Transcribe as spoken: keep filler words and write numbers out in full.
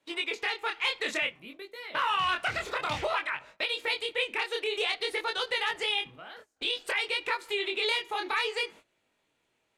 Die sind gestellt von Erdnüssen. Wie bitte? Oh, wenn ich fertig bin, kannst du dir die Erdnüsse von unten ansehen. Was? Ich zeige Kampfstil wie gelernt von Weisen.